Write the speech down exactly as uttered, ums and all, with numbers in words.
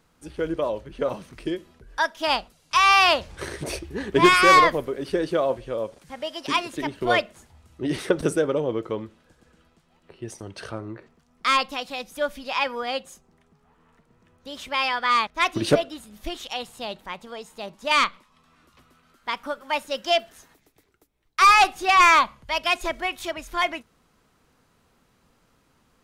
Ich höre lieber auf, ich höre auf, okay? Okay, ey! ich hab selber noch mal ich höre ich hör auf, ich höre auf. Da bin ich alles kaputt. Ich hab das selber noch mal bekommen. Hier ist noch ein Trank. Alter, ich hab so viele Emeralds. Die schwer, Mann. Warte, ich, ich will diesen Fisch essen. Warte, wo ist der? Ja. Mal gucken, was der gibt. Alter! Mein ganzer Bildschirm ist voll mit